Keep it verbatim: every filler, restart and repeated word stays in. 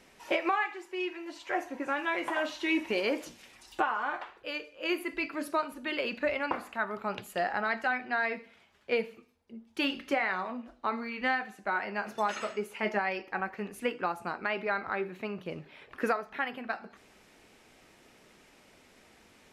It might just be even the stress, because I know it sounds stupid, but it is a big responsibility putting on this carol concert, and I don't know if deep down I'm really nervous about it, and that's why I've got this headache and I couldn't sleep last night. Maybe I'm overthinking, because I was panicking about the